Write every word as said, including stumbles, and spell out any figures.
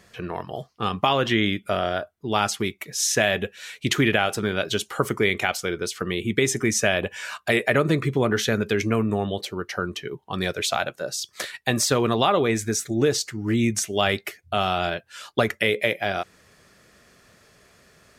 to normal. Um, Balaji uh, last week said, he tweeted out something that just perfectly encapsulated this for me. He basically said, I, I don't think people understand that there's no normal to return to on the other side of this. And so in a lot of ways, this list reads like uh, like a, a, a